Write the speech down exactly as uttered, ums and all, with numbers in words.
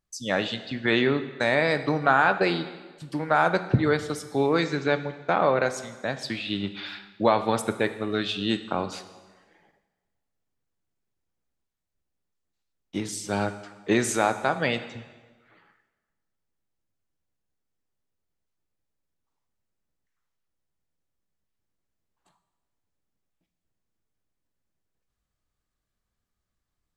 Sim, a gente veio, né, do nada e do nada criou essas coisas, é muito da hora, assim, né, surgir o avanço da tecnologia e tal. Exato, exatamente.